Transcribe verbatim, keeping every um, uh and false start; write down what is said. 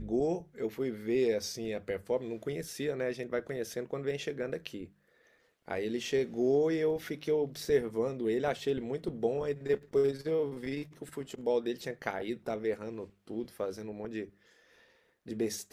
Chegou, eu fui ver assim a performance, não conhecia, né? A gente vai conhecendo quando vem chegando aqui. Aí ele chegou e eu fiquei observando ele, achei ele muito bom. Aí depois eu vi que o futebol dele tinha caído, tava errando tudo, fazendo um monte de, de besteira.